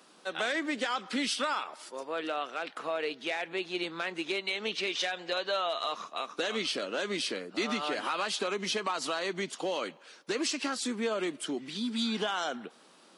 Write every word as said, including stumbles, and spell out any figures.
ببین میگم پیشرفت. بابا لااقل کارگر بگیریم، من دیگه نمیکشم دادا. آخ آخ نمیشه نمیشه دیدی آه. که همش داره میشه مزرعه بیت کوین، نمیشه کسی بیاریم تو، میمیرن.